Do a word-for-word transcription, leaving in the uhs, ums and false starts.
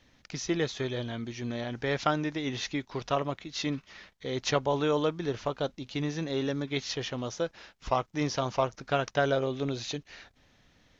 etkisiyle söylenen bir cümle. Yani beyefendi de ilişkiyi kurtarmak için e, çabalıyor olabilir. Fakat ikinizin eyleme geçiş aşaması farklı insan, farklı karakterler olduğunuz için